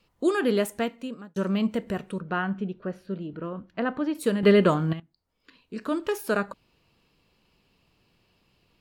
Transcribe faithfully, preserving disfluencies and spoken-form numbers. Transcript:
Uno degli aspetti maggiormente perturbanti di questo libro è la posizione delle donne. Il contesto racconta